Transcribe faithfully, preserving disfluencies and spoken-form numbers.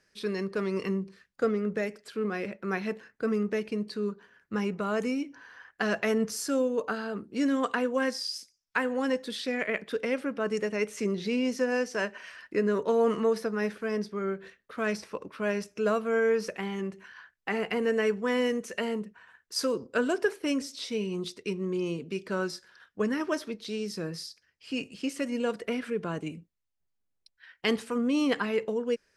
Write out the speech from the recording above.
and coming and coming back through my my head, coming back into my body. Uh, and so, um, you know, I was, I wanted to share to everybody that I'd seen Jesus. Uh, you know, all most of my friends were Christ Christ lovers, and and then I went, and so a lot of things changed in me, because when I was with Jesus, he he said he loved everybody, and for me, I always